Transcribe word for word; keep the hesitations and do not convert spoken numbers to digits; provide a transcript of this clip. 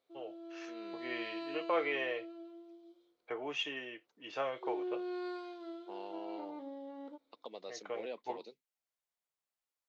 어. 거기 음. 일 박에 백오십 이상일 거거든? 어. 잠깐만, 나 지금 그러니까 머리 아프거든?